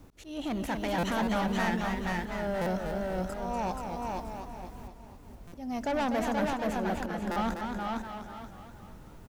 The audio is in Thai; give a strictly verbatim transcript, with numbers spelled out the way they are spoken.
พี่เห็นศักยภาพน้องนะเออก็ยังไงก็ลองไปสมัครไปสมัครกันเนาะ